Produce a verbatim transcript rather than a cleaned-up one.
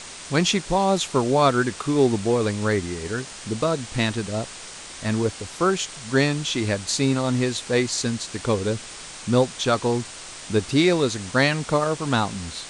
When she paused for water to cool the boiling radiator, the bug panted up, and with the first grin she had seen on his face since Dakota, Milt chuckled, "The teal is a grand car for mountains."